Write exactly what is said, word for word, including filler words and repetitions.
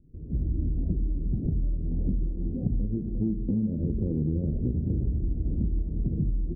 Every street in a hotel will be active.